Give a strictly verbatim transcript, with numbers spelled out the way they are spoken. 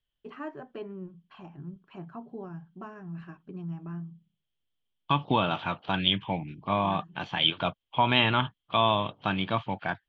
ถ้าจะเป็นแผนแผนครอบครัวบ้างนะคะเป็นยังไงบ้างครอบครัวเหรอครับตอนนี้ผมก็อาศัยอยู่กับพ่อแม่เนาะก็ตอนนี้ก็โฟกัส